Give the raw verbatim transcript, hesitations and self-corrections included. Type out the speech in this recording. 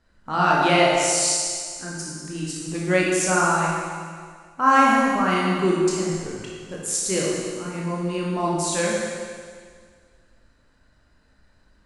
Ah, yes, answered the beast with a great sigh. I hope I am good-tempered, but still I am only a monster.